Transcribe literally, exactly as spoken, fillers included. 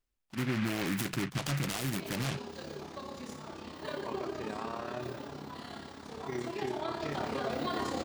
그리고 뭐 이제 그 바깥에 라인 있잖아. 바깥에 아, 그, 그 밖에